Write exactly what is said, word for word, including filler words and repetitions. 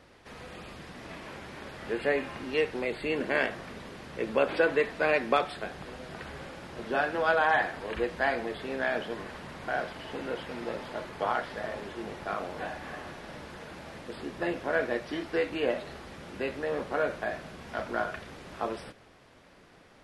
जैसे एक मशीन है, एक बच्चा देखता है एक बक्स है, जानने वाला है, वो देखता है एक मशीन है, उसमें सुंदर सुंदर सब पार्ट्स है, उसी में काम हो रहा है। बस इतना ही फर्क है, चीज तो एक ही है, देखने में फर्क है अपना अवस्था।